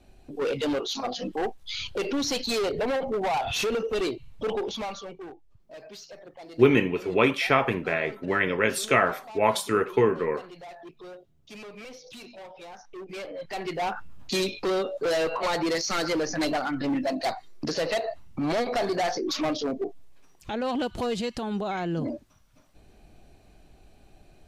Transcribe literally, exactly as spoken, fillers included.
Sonko et d'aimer Ousmane Sonko. Et tout ce qui est dans mon pouvoir, je le ferai pour que Ousmane Sonko puisse être candidat. Women with a white shopping bag wearing a red scarf walks through a corridor. Qui m'inspire confiance et bien un candidat qui peut, euh, comment dire, changer le Sénégal en deux mille vingt-quatre. De ce fait, mon candidat c'est Ousmane Sonko. Alors le projet tombe à l'eau.